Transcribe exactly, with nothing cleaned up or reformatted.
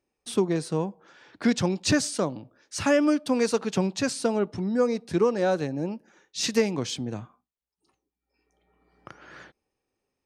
속에서 그 정체성, 삶을 통해서 그 정체성을 분명히 드러내야 되는 시대인 것입니다.